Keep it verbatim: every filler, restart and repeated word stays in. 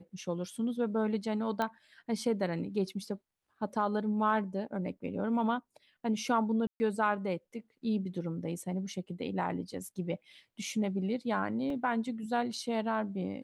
etmiş olursunuz ve böylece hani o da hani şey der, hani geçmişte hatalarım vardı, örnek veriyorum, ama hani şu an bunları göz ardı ettik, iyi bir durumdayız, hani bu şekilde ilerleyeceğiz gibi düşünebilir. Yani bence güzel, işe yarar bir